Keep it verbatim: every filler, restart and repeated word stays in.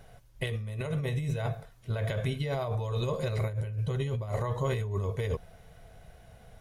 En menor medida, la capilla abordó el repertorio barroco europeo.